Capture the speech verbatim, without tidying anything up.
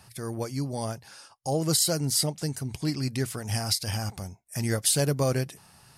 or what you want, all of a sudden something completely different has to happen and you're upset about it.